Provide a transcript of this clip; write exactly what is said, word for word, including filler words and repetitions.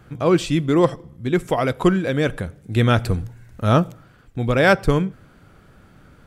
اول شيء بيروح بيلفوا على كل امريكا جيماتهم اه مبارياتهم